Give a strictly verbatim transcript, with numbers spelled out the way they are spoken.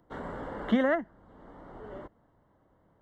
कील है?